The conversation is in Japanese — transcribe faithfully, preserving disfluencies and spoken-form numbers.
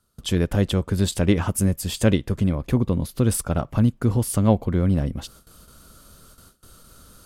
途中で体調を崩したり発熱したり、時には極度のストレスからパニック発作が起こるようになりました。